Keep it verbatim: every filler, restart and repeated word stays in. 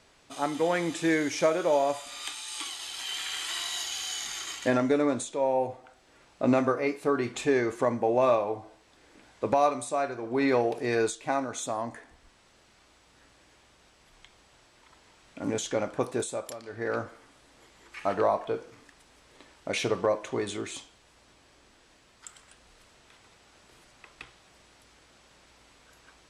I'm going to shut it off, and I'm going to install a number eight thirty-two from below. The bottom side of the wheel is countersunk. I'm just going to put this up under here. I dropped it. I should have brought tweezers.